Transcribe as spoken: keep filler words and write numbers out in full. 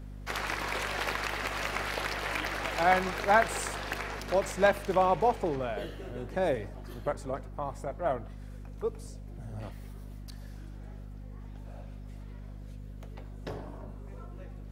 And that's what's left of our bottle there. Okay, so perhaps I'd like to pass that round. Oops.